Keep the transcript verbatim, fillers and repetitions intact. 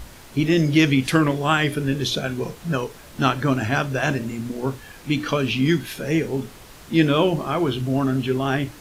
He didn't give eternal life and then decide, well, no, not going to have that anymore because you failed. You know, I was born on July